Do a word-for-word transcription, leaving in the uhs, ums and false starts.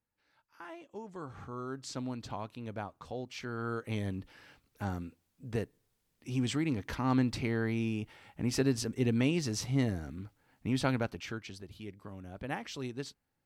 I overheard someone talking about culture and um, that he was reading a commentary, and he said it's, it amazes him. And he was talking about the churches that he had grown up. And actually, this